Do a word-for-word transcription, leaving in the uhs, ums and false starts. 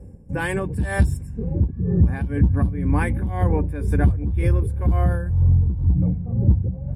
dyno test. We'll have it probably in my car. We'll test it out in Caleb's car.